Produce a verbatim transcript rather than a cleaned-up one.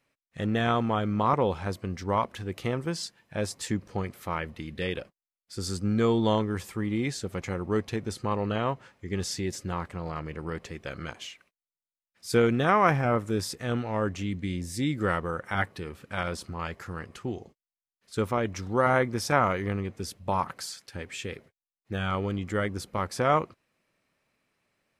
And now my model has been dropped to the canvas as two point five D data. So this is no longer three D, so if I try to rotate this model now, you're going to see it's not going to allow me to rotate that mesh. So now I have this M R G B Z grabber active as my current tool. So if I drag this out, you're going to get this box type shape. Now when you drag this box out,